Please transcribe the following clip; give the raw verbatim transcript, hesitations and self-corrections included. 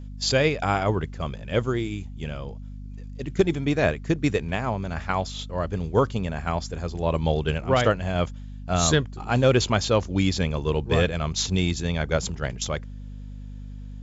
say I were to come in every, you know, it couldn't even be that. It could be that now I'm in a house, or I've been working in a house that has a lot of mold in it. I'm right. starting to have um, symptoms. I notice myself wheezing a little bit, right. and I'm sneezing. I've got some drainage. So I